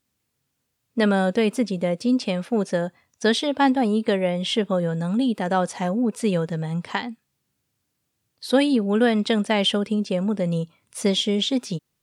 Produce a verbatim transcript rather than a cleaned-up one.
那么对自己的金钱负责，则是判断一个人是否有能力达到财务自由的门槛。所以无论正在收听节目的你，此时是几